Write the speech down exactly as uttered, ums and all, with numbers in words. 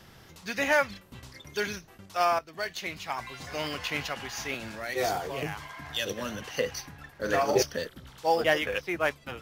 Do they have? There's uh the red chain chomp, which is the only chain chomp we've seen, right? Yeah, so yeah, yeah. The one in the pit or the no. Ghost pit. Well, yeah, you can see like the